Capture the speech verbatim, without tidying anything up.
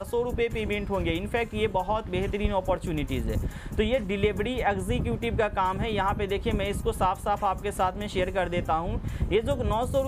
सौ रुपये पेमेंट होंगे। इनफैक्ट ये बहुत बेहतरीन अपॉर्चुनिटीज़ है। तो ये डिलीवरी एग्जीक्यूटिव का काम है। यहाँ पे देखिए मैं इसको साफ साफ आपके साथ में शेयर कर देता हूँ। ये जो नौ सौ